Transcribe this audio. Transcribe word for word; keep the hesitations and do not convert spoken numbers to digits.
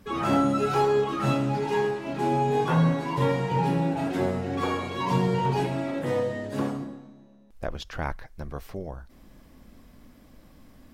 That was track number four.